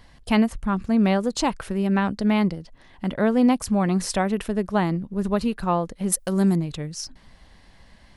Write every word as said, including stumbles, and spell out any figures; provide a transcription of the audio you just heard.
Kenneth promptly mailed a check for the amount demanded, and early next morning started for the Glen with what he called his eliminators.